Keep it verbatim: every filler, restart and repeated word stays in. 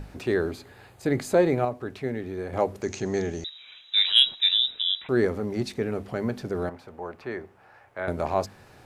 volunteers. It's an exciting opportunity to help the community. Three of them each get an appointment to the R E M S A board too, and the hospital.